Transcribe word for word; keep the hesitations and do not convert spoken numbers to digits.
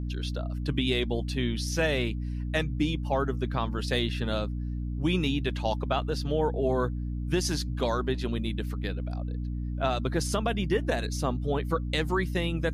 your stuff, to be able to say and be part of the conversation of, we need to talk about this more, or this is garbage and we need to forget about it. Uh, because somebody did that at some point for everything that